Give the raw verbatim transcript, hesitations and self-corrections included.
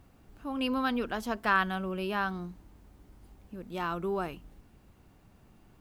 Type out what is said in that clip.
พรุ่งนี้เมื่อมันหยุดราชการนะรู้หรือยังหยุดยาวด้วย